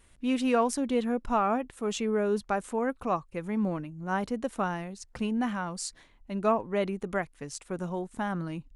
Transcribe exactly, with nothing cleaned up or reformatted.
Beauty also did her part, for she rose by four o'clock every morning, lighted the fires, cleaned the house, and got ready the breakfast for the whole family.